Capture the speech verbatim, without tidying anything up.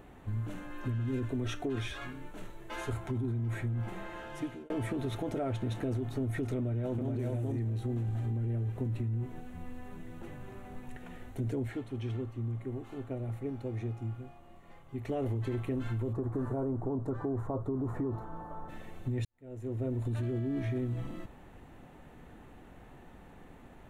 da maneira como as cores se reproduzem no filme. É um filtro de contraste, neste caso vou usar um filtro amarelo, não amarelo, não, mas um amarelo contínuo. Portanto, é um filtro de gelatina que eu vou colocar à frente da objetiva e, claro, vou ter que, vou ter que entrar em conta com o fator do filtro. Neste caso ele vai-me reduzir a luz em